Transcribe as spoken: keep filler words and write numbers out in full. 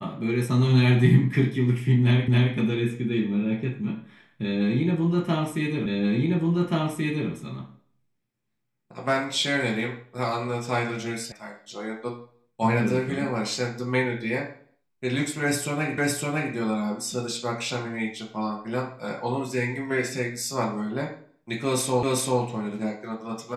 Ha, böyle sana önerdiğim kırk yıllık filmler kadar eski değil, merak etme. Ee, yine bunu da tavsiye ederim. Ee, yine bunu da tavsiye ederim sana. Ha, ben şey önereyim. Ha, Anna Taylor-Joy Taylor-Joy oyunda oynadığı Evet film abi. var işte The Menu diye. Bir lüks bir restorana, restorana gidiyorlar abi. Sıra dışı bir akşam yemeği için falan filan. Ee, onun zengin bir sevgilisi var böyle. Nicholas Hoult, Nicholas Hoult oynuyordu. Karakterin adını hatırlamıyorum.